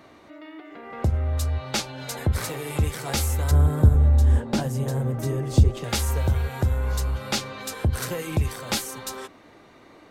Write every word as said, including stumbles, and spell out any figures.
خیلی خستم از این همه دل شکستم، خیلی خستم.